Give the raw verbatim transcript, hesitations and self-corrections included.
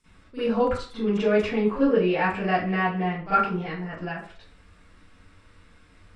We hoped to enjoy tranquillity after that madman Buckingham had left.